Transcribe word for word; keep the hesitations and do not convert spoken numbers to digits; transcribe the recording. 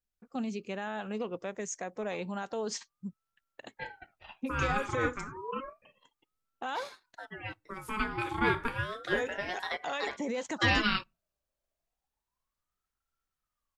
Ni siquiera, lo único que puede pescar por ahí es una tos. ¿Qué haces? ¿Ah? Pensar en una rata, ¿no? Pues, ay, serías capaz de